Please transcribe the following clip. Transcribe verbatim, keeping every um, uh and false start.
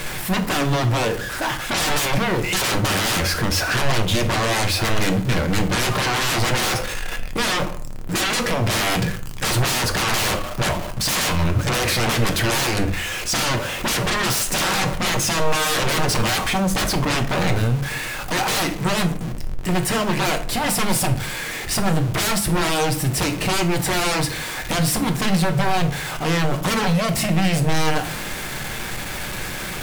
flip that a little bit. Because how many Jeep R Fs, how many, you know, new black R Fs, you know, they're looking good as well as going up, well, some of them, and actually in the terrain. So, if you put a style points in there and having some options, that's a great thing. Mm-hmm. I, I really, in the time we got, give us some of some, some of the best ways to take care of your tires and some of the things you're doing um, on our U T Vs, man.